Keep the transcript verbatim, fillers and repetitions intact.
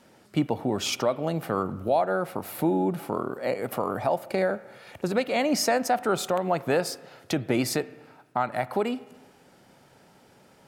people who are struggling for water, for food, for, for health care. Does it make any sense after a storm like this to base it on equity?